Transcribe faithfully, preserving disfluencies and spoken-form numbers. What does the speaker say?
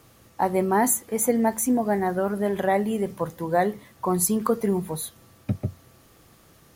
Además, es el máximo ganador del Rally de Portugal con cinco triunfos.